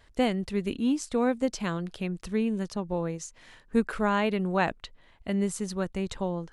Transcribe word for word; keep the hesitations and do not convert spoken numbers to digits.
Then through the east door of the town came three little boys, who cried and wept, and this is what they told.